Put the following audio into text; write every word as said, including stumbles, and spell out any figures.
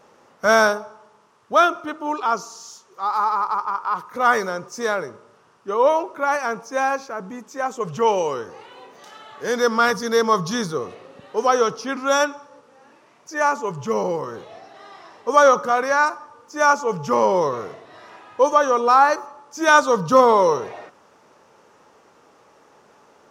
Uh, when people are, are, are, are crying and tearing, your own cry and tears shall be tears of joy. In the mighty name of Jesus. Over your children, tears of joy. Over your career, tears of joy. Over your life, tears of joy.